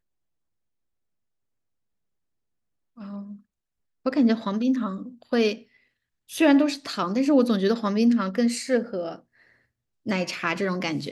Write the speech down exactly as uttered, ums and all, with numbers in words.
哦，我感觉黄冰糖会，虽然都是糖，但是我总觉得黄冰糖更适合奶茶这种感觉。